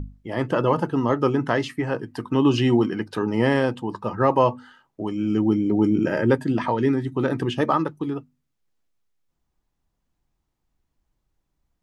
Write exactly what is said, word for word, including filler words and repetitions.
يعني انت ادواتك النهارده اللي انت عايش فيها التكنولوجي والالكترونيات والكهرباء وال... وال... والالات اللي حوالينا دي كلها، انت مش هيبقى عندك كل ده.